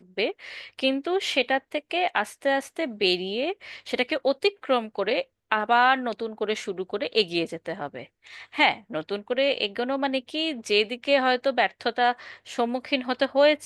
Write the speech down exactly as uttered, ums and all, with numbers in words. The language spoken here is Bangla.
থাকবে, কিন্তু সেটার থেকে আস্তে আস্তে বেরিয়ে সেটাকে অতিক্রম করে আবার নতুন করে শুরু করে এগিয়ে যেতে হবে। হ্যাঁ, নতুন করে এগোনো মানে কি, যেদিকে হয়তো ব্যর্থতা সম্মুখীন হতে হয়েছে